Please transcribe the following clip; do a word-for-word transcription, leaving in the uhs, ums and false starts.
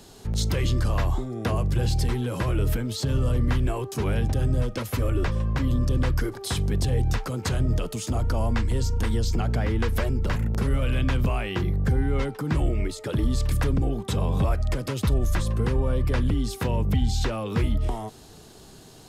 Stationcar, der er plads til hele holdet. Fem sæder i min auto, alt andet der fjollet. Bilen den er købt, betalt i kontanter. Du snakker om heste, jeg snakker elefanter. Kører landevej, kører økonomisk. Har lige skiftet motor, ret katastrofisk. Behøver ikke at lease for at vise jeg er rig.